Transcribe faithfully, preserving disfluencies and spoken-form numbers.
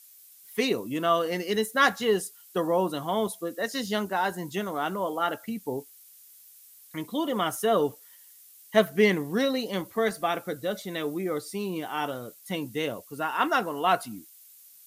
feel, you know, and, and it's not just the Rose and Holmes split. That's just young guys in general. I know a lot of people, including myself, have been really impressed by the production that we are seeing out of Tank Dell. Because I'm not going to lie to you.